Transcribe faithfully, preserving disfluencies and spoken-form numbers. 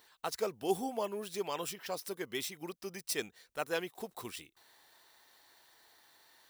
আজকাল বহু মানুষ যে মানসিক স্বাস্থ্যকে বেশি গুরুত্ব দিচ্ছেন তাতে আমি খুব খুশি।